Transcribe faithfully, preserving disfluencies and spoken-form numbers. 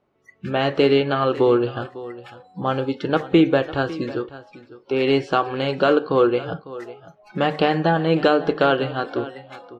मैं तेरे नाल बोल रहा, मन विच नप्पी बैठा सी जो, तेरे सामने गल खोल रहा। मैं कहंदा नहीं गलत कर रहा तू,